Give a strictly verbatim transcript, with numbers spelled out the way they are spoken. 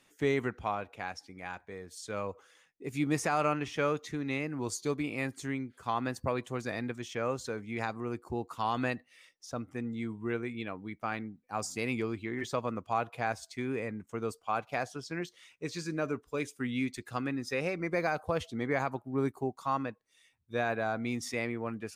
favorite podcasting app is. So if you miss out on the show, tune in. We'll still be answering comments probably towards the end of the show. So if you have a really cool comment, something you really, you know, we find outstanding, you'll hear yourself on the podcast too. And for those podcast listeners, it's just another place for you to come in and say, hey, maybe I got a question. Maybe I have a really cool comment that uh, me and Sammy want to discuss.